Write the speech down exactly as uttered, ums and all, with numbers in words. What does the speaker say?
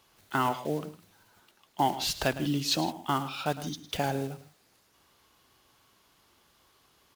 un rôle en stabilisant un radical.